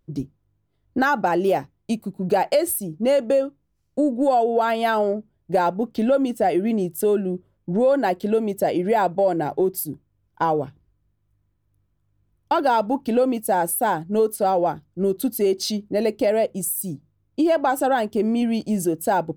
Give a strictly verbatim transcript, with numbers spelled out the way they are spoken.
dị. N'abalị a, ikuku ga-esi n'ebe ugwu ọwụwa anyanwụ ga-abụ kilomita iri na itoolu ruo na kilomita iri abụọ na otu awa. Ọ ga-abụ kilomita asaa n'otu awa n'ụtụtụ echi n'elekere isii. Ihe gbasara nke mmiri izo taa bụ